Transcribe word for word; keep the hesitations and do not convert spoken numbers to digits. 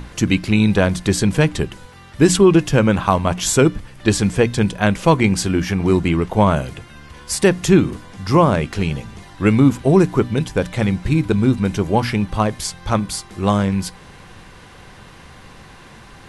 to be cleaned and disinfected. This will determine how much soap, disinfectant and fogging solution will be required. Step two. Dry cleaning. Remove all equipment that can impede the movement of washing pipes, pumps, lines,